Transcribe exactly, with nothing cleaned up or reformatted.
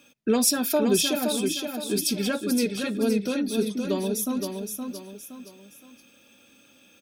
L'ancien phare de Shirasu, de style japonais près de Brunton, se trouve dans l'enceinte.